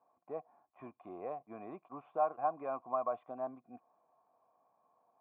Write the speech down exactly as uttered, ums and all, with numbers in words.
Türkiye'ye yönelik Ruslar hem Genelkurmay Başkanı hem